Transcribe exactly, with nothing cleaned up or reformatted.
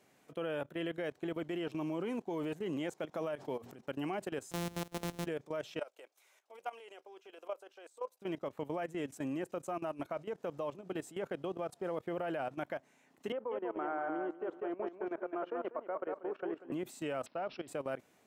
которая прилегает к левобережному рынку, увезли несколько ларьков. Предприниматели с площадки. Уведомления получили двадцать шесть собственников. Владельцы нестационарных объектов должны были съехать до двадцать первого февраля. Однако к требованиям Министерства имущественных отношений пока прислушались не все оставшиеся ларьки.